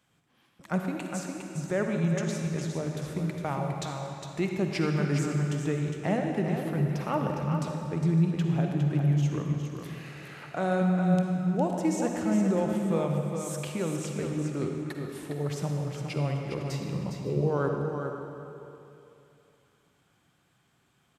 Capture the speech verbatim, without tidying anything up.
I think it's very interesting as well to think about data journalism today and the different talent that you need to have in the newsroom. Um, what is the kind of um, skills that you look for someone to join your team, or